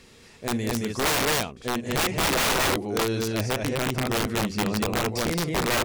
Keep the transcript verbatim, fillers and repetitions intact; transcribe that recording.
And there's the ground. And, and happy over was a happy hunting ground for New Zealand. And on ten of the